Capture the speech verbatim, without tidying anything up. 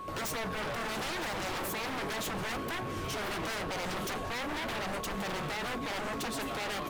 Esa oportunidad de realizar mayor su reto, sobre todo para muchos pueblos, para muchos territorios, para muchos sectores